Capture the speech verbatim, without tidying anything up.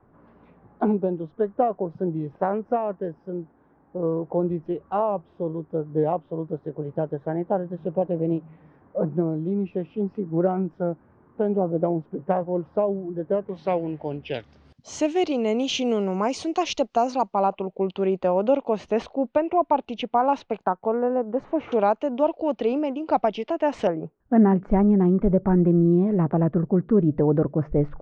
Pentru spectacol sunt distanțate, sunt uh, condiții absolută, de absolută securitate sanitară, deci se poate veni în liniște și în siguranță pentru a vedea un spectacol sau de teatru sau un concert. Severinenii și nu numai sunt așteptați la Palatul Culturii Teodor Costescu pentru a participa la spectacolele desfășurate doar cu o treime din capacitatea sălii. În alți ani, înainte de pandemie, la Palatul Culturii Teodor Costescu